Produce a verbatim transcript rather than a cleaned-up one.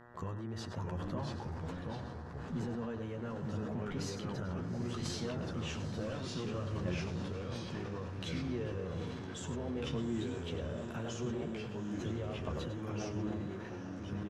Cordy, mais c'est important. Isadora et Diana ont un complice qui est un musicien et chanteur, déjà chanteur, qui euh, souvent met en musique à la volée, c'est-à-dire à partir du moment où